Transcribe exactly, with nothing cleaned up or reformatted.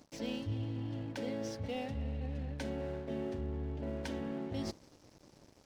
See this girl.